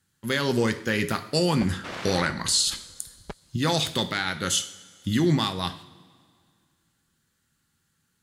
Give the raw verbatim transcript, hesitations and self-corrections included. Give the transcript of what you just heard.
velvoitteita on olemassa. Johtopäätös: Jumala